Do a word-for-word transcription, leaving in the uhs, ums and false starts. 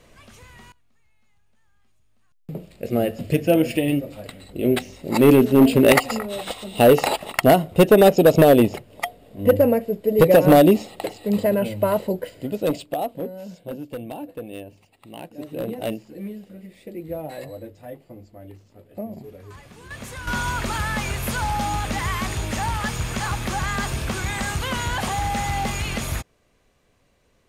Erstmal jetzt Pizza bestellen. Jungs und Mädels sind schon echt heiß. Na, Pizza magst du oder Smileys? Pizza magst du billiger. Pizza Smileys? Ich bin ein kleiner Sparfuchs. Du bist ein Sparfuchs? Ja. Was ist denn Marc denn erst? Marc ja, ist ein... ein ist, mir ist es wirklich shit egal. Aber der Teig von Smileys ist halt echt oh. nicht so dahin.